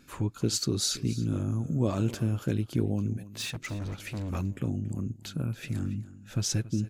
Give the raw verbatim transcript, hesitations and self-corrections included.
vor Christus liegende uralte Religion mit, ich habe schon gesagt, vielen Wandlungen und äh, vielen Facetten.